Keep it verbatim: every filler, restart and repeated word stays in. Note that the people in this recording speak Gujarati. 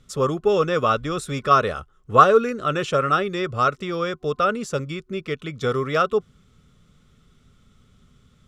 સ્વરૂપો અને વાદ્યો સ્વીકાર્યા, વાયોલિન અને શરણાઈને ભારતીયોએ પોતાની સંગીતની કેટલીક જરૂરિયાતો